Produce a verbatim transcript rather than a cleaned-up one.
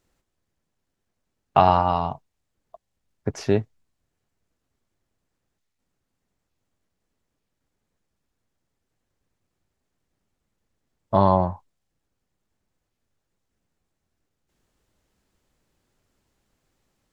아, 그치. 어,